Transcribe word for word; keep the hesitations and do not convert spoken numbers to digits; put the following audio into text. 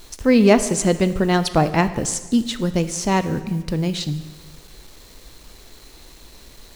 Three yeses had been pronounced by Athos, each with a sadder intonation.